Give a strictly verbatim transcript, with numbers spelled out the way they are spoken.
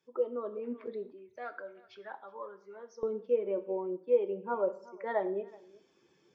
Bivugwe none imvura igiye izagarukira aborozi bazongere bongere inka basigaranye